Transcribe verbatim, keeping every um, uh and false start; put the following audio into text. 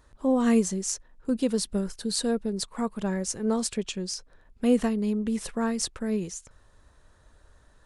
O Isis, who givest birth to serpents, crocodiles, and ostriches, may thy name be thrice praised.